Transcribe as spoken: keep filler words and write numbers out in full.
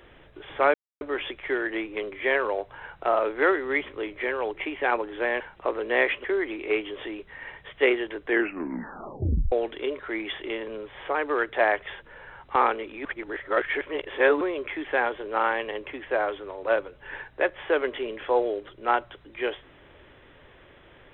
cybersecurity in general. Uh, very recently, General Keith Alexander of the National Security Agency stated that there's an increase in cyber attacks on U P in two thousand nine and two thousand eleven. That's seventeen-fold, not just